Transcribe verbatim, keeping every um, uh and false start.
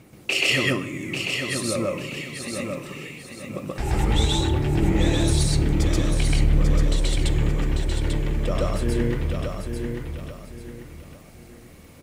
Kill you, kill slowly, slowly, but first we ask what to do. Doctor, doctor, doctor.